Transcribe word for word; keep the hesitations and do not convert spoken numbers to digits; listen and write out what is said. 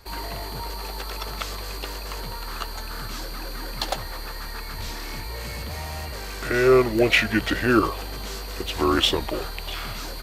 And once you get to here, it's very simple.